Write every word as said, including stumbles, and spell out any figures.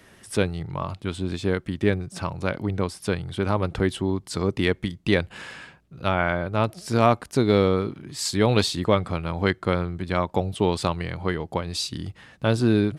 阵营嘛，就是这些笔电厂在 Windows 阵营，所以他们推出折叠笔电。哎，那它这个使用的习惯可能会跟比较工作上面会有关系，但是